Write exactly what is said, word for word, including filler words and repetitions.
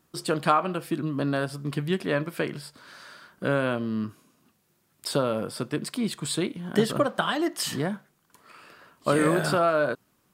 John Carpenter-film, men altså, den kan virkelig anbefales. Øhm, så, så den skal I sgu se. Det er altså. Sgu da dejligt. Ja. Og yeah. i øvrigt så